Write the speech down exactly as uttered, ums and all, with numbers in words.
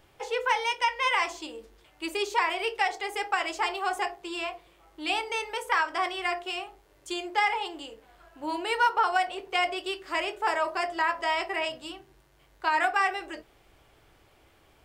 राशिफल ले कन्या राशि, किसी शारीरिक कष्ट से परेशानी हो सकती है, लेन देन में सावधानी रखें। चिंता रहेंगी, भूमि व भवन इत्यादि की खरीद फरोख्त लाभदायक रहेगी। कारोबार में वृद्धि।